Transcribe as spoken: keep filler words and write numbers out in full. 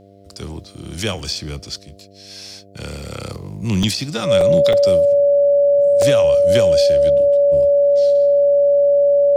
как-то вот вяло себя, так сказать, э, ну, не всегда, наверное, ну, как-то вяло, вяло себя ведут.